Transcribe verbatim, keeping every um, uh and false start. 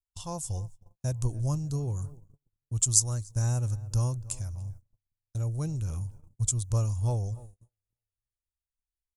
The hovel had but one door, which was like that of a dog kennel, and a window, which was but a hole.